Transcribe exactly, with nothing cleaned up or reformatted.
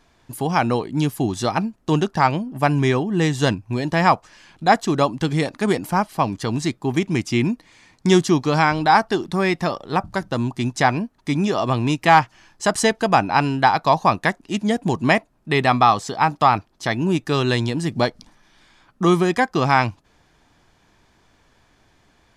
Thành phố Hà Nội như Phủ Doãn, Tôn Đức Thắng, Văn Miếu, Lê Duẩn, Nguyễn Thái Học đã chủ động thực hiện các biện pháp phòng chống dịch cô vít mười chín. Nhiều chủ cửa hàng đã tự thuê thợ lắp các tấm kính chắn, kính nhựa bằng mica, sắp xếp các bàn ăn đã có khoảng cách ít nhất một mét để đảm bảo sự an toàn, tránh nguy cơ lây nhiễm dịch bệnh. Đối với các cửa hàng,